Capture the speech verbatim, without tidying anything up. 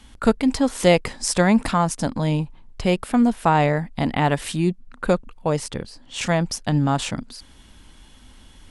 Cook until thick, stirring constantly. Take from the fire and add a few cooked oysters, shrimps, and mushrooms.